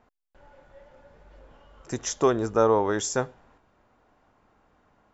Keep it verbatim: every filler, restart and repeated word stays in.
ты что не здороваешься